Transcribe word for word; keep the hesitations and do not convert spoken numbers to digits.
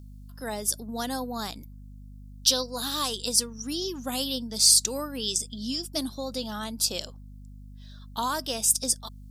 Chakras one oh one. July is rewriting the stories you've been holding on to. August is